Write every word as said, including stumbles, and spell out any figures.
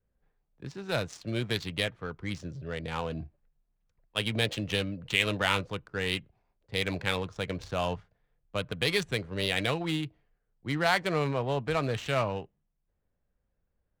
This is as smooth as you get for a preseason right now, and like you mentioned, Jim, Jaylen Brown's looked great. Tatum kind of looks like himself. But the biggest thing for me, I know we we ragged on him a little bit on this show.